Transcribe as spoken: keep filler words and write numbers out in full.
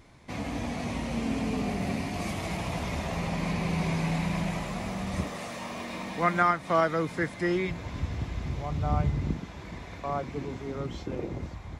one nine five oh one five one nine five zero zero six.